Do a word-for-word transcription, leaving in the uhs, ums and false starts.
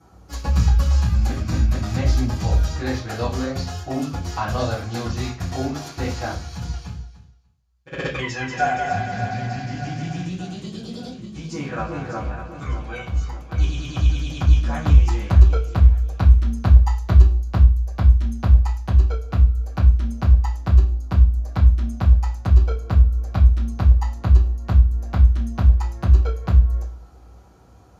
Més info, w w w punt another music punt t k. D J graba i Kanye D J.